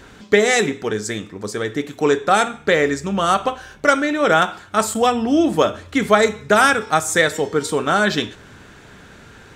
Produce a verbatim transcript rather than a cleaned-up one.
Pele, por exemplo, você vai ter que coletar peles no mapa para melhorar a sua luva, que vai dar acesso ao personagem